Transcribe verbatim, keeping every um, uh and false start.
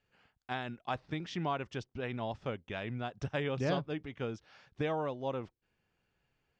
And I think she might have just been off her game that day or yeah. something, because there were a lot of